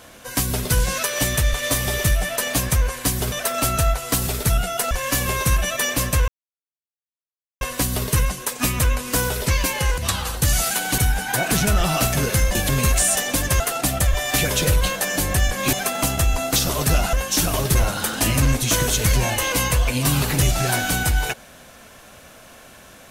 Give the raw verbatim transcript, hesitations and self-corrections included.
Ercan Haklı Mix Köçek Çalga Çalga en müthiş köçekler, en iyi klipler.